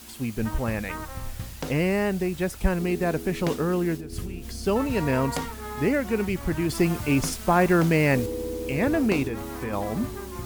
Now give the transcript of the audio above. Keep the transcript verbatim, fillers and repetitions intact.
we've been planning. And they just kind of made that official earlier this week. Sony announced they are going to be producing a Spider-Man animated film